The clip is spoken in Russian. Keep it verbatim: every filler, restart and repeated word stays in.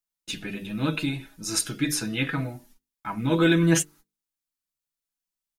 теперь одинокий, заступиться некому, а много ли мне